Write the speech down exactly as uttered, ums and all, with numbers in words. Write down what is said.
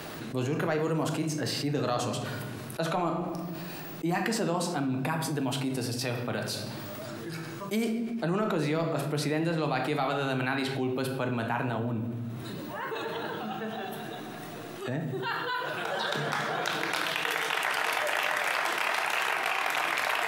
Vos juro que vaig veure mosquits així de grossos. És com a... Hi ha caçadors amb caps de mosquits a les seves parets. I en una ocasió el president d'Eslovàquia va haver de demanar disculpes per matar-ne un. Eh?